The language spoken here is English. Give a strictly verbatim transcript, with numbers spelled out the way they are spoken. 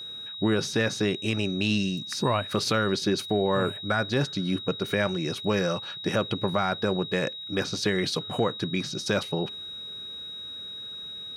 we're assessing any needs right. for services for right. not just the youth, but the family as well, to help to provide them with that necessary support to be successful.